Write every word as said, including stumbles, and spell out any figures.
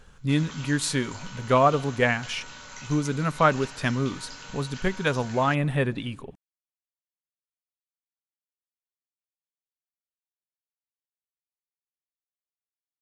Nin-Girsu, the god of Lagash, who is identified with Tammuz, was depicted as a lion-headed eagle.